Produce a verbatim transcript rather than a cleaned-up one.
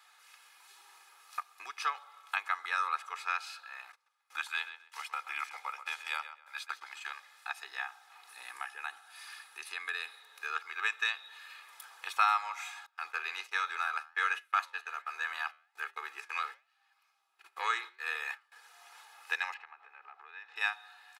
Mucho han cambiado las cosas eh, desde vuestra anterior comparecencia en esta comisión hace ya eh, más de un año. Diciembre de dos mil veinte estábamos ante el inicio de una de las peores fases de la pandemia del COVID diecinueve. Hoy eh, tenemos que mantener la prudencia,